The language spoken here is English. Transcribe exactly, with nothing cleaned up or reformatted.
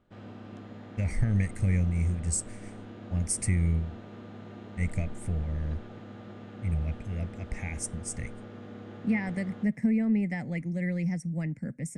the hermit Koyomi who just wants to make up for, you know, a, a, a past mistake. Yeah, the, the Koyomi that, like, literally has one purpose